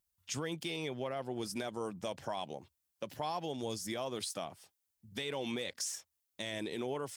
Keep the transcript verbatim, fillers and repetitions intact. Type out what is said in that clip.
drinking and whatever was never the problem. The problem was the other stuff. They don't mix. And in order